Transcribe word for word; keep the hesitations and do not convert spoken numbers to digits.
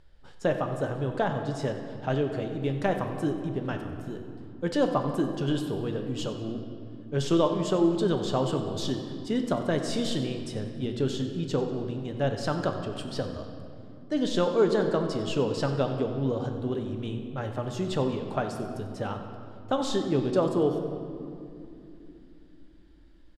在房子还没有盖好之前，他就可以一边盖房子一边卖房子，而这个房子就是所谓的预售屋。而说到预售屋这种销售模式，其实早在七十年以前，也就是一九五零年代的香港就出现了。那个时候二战刚结束，香港涌入了很多的移民，买房的需求也快速增加。当时有个叫做